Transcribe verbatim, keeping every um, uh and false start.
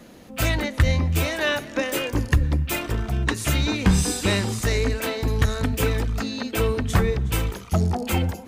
Anything can happen. You see, men sailing on their ego trip.